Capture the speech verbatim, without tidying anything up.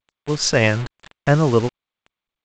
with sand and a little